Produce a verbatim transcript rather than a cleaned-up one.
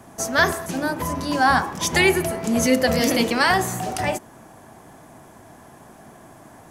します。その次はひとりずつ二重跳びをしていきます。